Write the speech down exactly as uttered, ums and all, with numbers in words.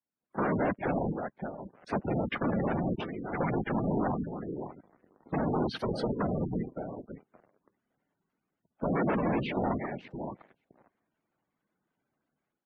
Raquel, Raquel, September twenty-ninth, twenty twenty-one, twenty-one. Always feel so badly, badly. Everybody is wrong, is wrong.